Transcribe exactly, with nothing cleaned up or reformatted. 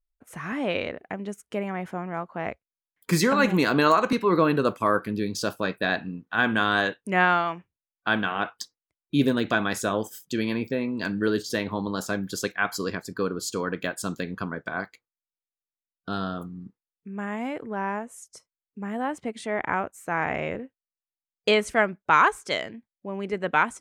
outside. I'm just getting on my phone real quick. Because you're okay. like me. I mean, a lot of people are going to the park and doing stuff like that, and I'm not. No. I'm not. Even like by myself doing anything. I'm really staying home unless I'm just like absolutely have to go to a store to get something and come right back. Um, my last, my last picture outside is from Boston when we did the Boston